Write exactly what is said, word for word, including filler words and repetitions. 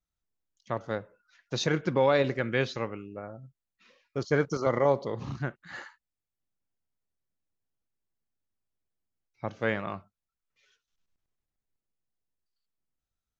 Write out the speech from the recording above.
مش عارف ايه. انت شربت بواقي اللي كان بيشرب ال... انت شربت ذراته. حرفيا اه.